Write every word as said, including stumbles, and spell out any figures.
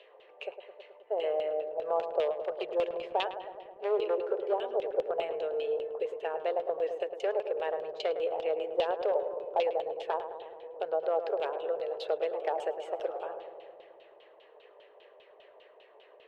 che eh, è morto pochi giorni fa. Noi lo ricordiamo riproponendovi questa bella conversazione che Mara Micelli ha realizzato un paio d'anni fa, quando andò a trovarlo nella sua bella casa di Sacropà.